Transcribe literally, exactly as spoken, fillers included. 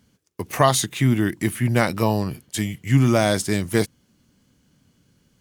a prosecutor if you're not going to utilize the invest